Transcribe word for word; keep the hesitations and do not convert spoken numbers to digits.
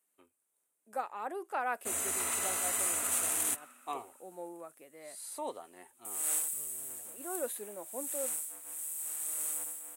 があるから結局一番最初の一番いいなって思うわけで、うん、そうだね、うん、いろいろするの本当